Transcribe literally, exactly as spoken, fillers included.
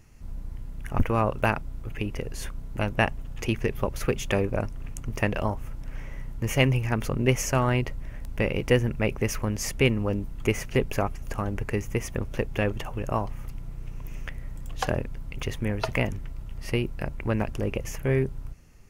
After a while, that repeated, uh, that T flip-flop switched over and turned it off. The same thing happens on this side, but it doesn't make this one spin when this flips after the time, because this has been flipped over to hold it off. So it just mirrors again. See, that when that delay gets through,